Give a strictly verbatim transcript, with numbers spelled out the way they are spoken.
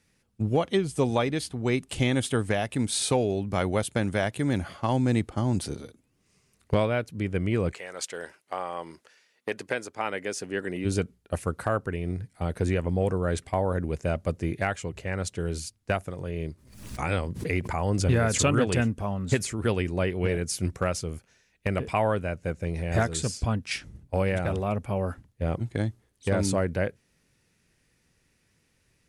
What is the lightest weight canister vacuum sold by West Bend Vacuum, and how many pounds is it? Well, that'd be the Miele canister. Um, it depends upon, I guess, if you're going to use it for carpeting, because uh, you have a motorized power head with that. But the actual canister is definitely, I don't know, eight pounds. I yeah, mean, it's, it's under really, ten pounds. It's really lightweight. It's impressive. And the power that that thing has packs is... a punch. Oh, yeah. It's got a lot of power. Yeah. Okay. So yeah, so I... Di-